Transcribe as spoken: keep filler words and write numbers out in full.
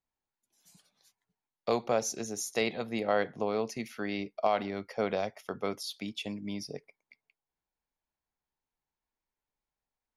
Opus is a state-of-the-art, royalty-free audio codec for both speech and music.